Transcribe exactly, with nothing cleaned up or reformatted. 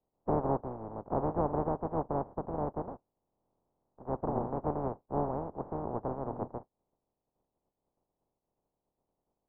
अभी जो अमेरिका के जो उपराष्ट्रपति आए थे ना जयपुर घूमने के लिए, वो वहीं उसी होटल में रुके थे।